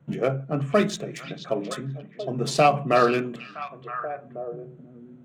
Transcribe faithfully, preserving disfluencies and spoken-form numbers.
and freight station at Colleton on the South Maryland